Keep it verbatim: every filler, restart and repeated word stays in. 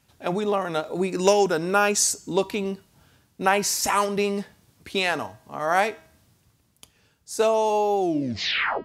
and we learn, a, we load a nice looking, nice sounding piano, all right? So